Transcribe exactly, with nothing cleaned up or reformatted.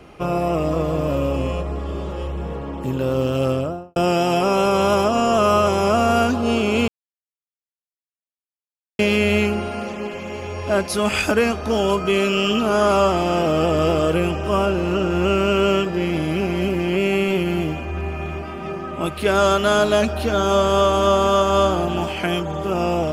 أتحرق بالنار قلبي وكان لك محبا